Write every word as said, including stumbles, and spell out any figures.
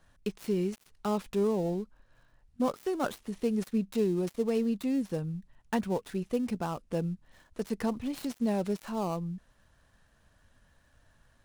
It is, after all, not so much the things we do as the way we do them, and what we think about them, that accomplishes nervous harm.